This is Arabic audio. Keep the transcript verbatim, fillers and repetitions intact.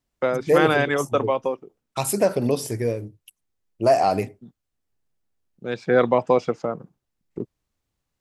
بتهيألي فاشمعنى في يعني النص قلت كده. اربعتاشر؟ حسيتها في النص كده، لايقة عليه. ماشي، هي اربعتاشر فعلا.